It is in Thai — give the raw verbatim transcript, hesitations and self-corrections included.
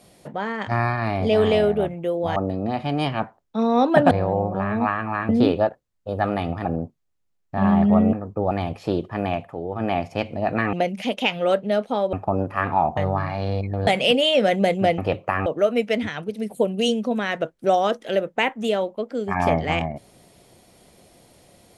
แบบว่าใช่เใช่ร็วๆดแบบ่วนโหมดหนึ่งเนี่ยแค่เนี้ยครับๆอ๋อมันเหมือนเร็วอ๋อล้างล้างล้างอืมฉีดก็มีตำแหน่งให้มันอืใช่คนมตัวแผนกฉีดแผนกถูแผนกเช็ดแล้วก็นั่งเหมือนแข่งรถเนอะพอแบบคนทางออกเหมือนไปไวเลยเหมือนไอ้นี่เหมือนเหมือนเหมือนเก็บตังค์แบบรถมีปัญหาก็จะมีคนวิ่งเข้ามาแบบล้ออะไรแบบแป๊บเดียวก็คือใช่เสร็จแล้วใช่